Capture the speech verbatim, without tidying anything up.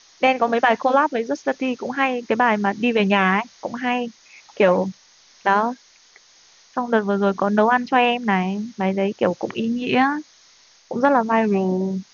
Đen có mấy bài collab với Justity cũng hay, cái bài mà đi về nhà ấy cũng hay, kiểu đó. Xong đợt vừa rồi có nấu ăn cho em này, bài đấy kiểu cũng ý nghĩa, cũng rất là viral.